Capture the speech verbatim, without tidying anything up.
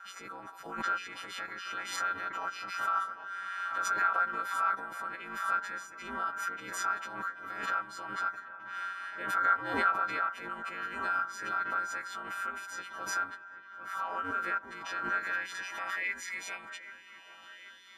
Berechtigung unterschiedlicher Geschlechter in der deutschen Sprache. Das gab eine Befragung von Infratest Ima für die Zeitung Welt am Sonntag. Im vergangenen Jahr war die Ablehnung geringer, sie lag bei sechsundfünfzig Prozent. Frauen bewerten die gendergerechte Sprache insgesamt